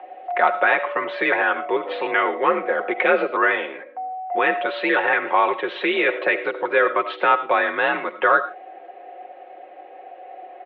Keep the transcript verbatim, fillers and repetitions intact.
Got back from Seaham Bootsy, no one there because of the rain. Went to Seaham Hall to see if takes it were there, but stopped by a man with dark